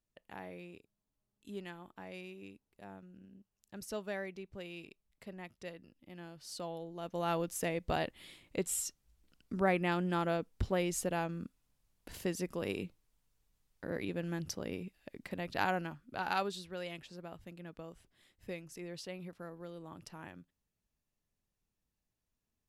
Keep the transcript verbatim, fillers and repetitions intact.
I, you know, I, um, I'm still very deeply connected in a soul level, I would say, but it's right now not a place that I'm physically or even mentally connected. I don't know. I, I was just really anxious about thinking of both things, either staying here for a really long time